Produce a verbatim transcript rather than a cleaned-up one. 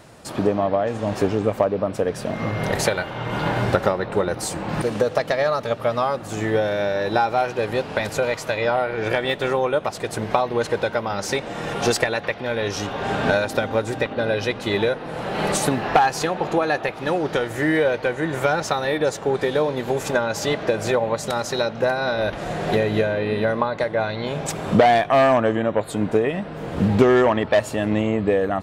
Puis des mauvaises, donc c'est juste de faire des bonnes sélections. Excellent. D'accord avec toi là-dessus. De ta carrière d'entrepreneur, du euh, lavage de vitres, peinture extérieure, je reviens toujours là parce que tu me parles d'où est-ce que tu as commencé, jusqu'à la technologie. Euh, c'est un produit technologique qui est là. C'est une passion pour toi la techno ou tu as vu, euh, t'as vu le vent s'en aller de ce côté-là au niveau financier puis tu as dit on va se lancer là-dedans, il euh, y, y, y a un manque à gagner? Ben un, on a vu une opportunité. Deux, on est passionné de l'entreprise.